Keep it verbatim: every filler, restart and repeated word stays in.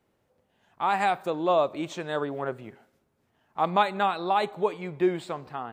I have to love each and every one of you. I might not like what you do sometimes.